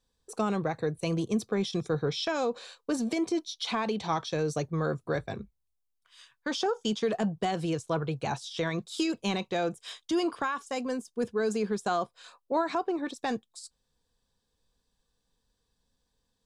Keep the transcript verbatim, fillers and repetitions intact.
has gone on record saying the inspiration for her show was vintage chatty talk shows like Merv Griffin. Her show featured a bevy of celebrity guests sharing cute anecdotes, doing craft segments with Rosie herself, or helping her to spend